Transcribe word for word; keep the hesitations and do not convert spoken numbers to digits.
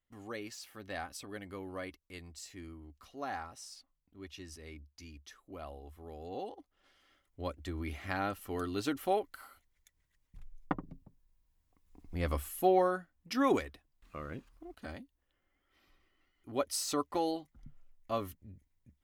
brace for that. So we're going to go right into class, which is a D twelve roll. What do we have for lizard folk? We have a four, druid. All right. Okay. What circle of